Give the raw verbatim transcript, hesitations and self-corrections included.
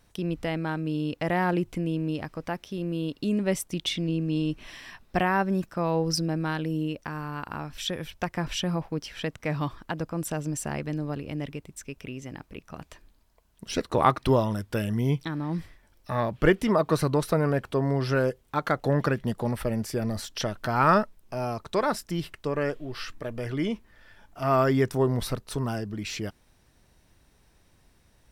takými témami realitnými ako takými, investičnými, právnikov sme mali a, a vše, taká všeho chuť všetkého. A dokonca sme sa aj venovali energetickej kríze napríklad. Všetko aktuálne témy. Áno. A predtým, ako sa dostaneme k tomu, že aká konkrétne konferencia nás čaká, a ktorá z tých, ktoré už prebehli, a je tvojmu srdcu najbližšia?